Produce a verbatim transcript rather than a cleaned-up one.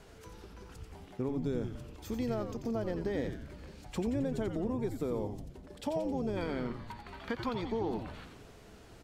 여러분들 줄이나 뚜꾸나리인데 종류는 잘 모르겠어요. 처음 보는 패턴이고